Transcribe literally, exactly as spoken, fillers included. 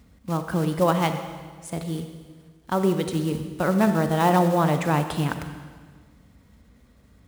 Well, Cody, go ahead, said he. I'll leave it to you, but remember that I don't want a dry camp.